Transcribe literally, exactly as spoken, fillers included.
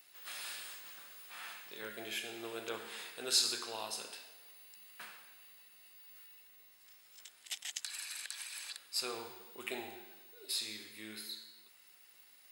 The air conditioner in the window. And this is the closet. So we can see views